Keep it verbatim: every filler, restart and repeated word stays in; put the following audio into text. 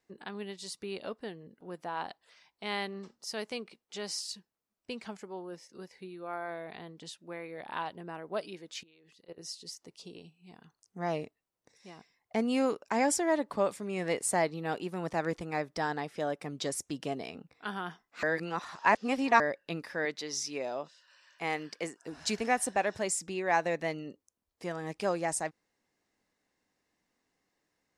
I'm going to just be open with that. And so I think just being comfortable with, with who you are and just where you're at, no matter what you've achieved, is just the key. Yeah. Right. Yeah. And you, I also read a quote from you that said, you know, even with everything I've done, I feel like I'm just beginning. Uh-huh. I think if he encourages you, and is, do you think that's a better place to be rather than feeling like, oh, yes, I've